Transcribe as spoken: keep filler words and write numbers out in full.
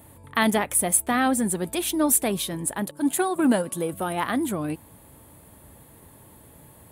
and access thousands of additional stations and control remotely via Android.